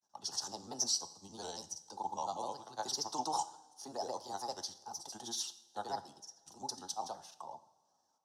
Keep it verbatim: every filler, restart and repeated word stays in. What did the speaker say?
Dus er zijn mensen dat niet weet, dan komen we wel mogelijk. Dus toch vinden we elk jaar verder. Dus dat is dus, daar werkt niet. Dus we moeten er iets anders komen.